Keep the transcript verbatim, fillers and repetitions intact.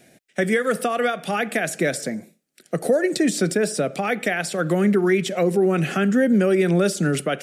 Have you ever thought about podcast guesting? According to Statista, podcasts are going to reach over one hundred million listeners by